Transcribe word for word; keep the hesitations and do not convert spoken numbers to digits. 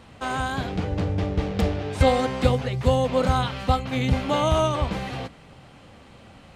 So don't let go, bangin mo.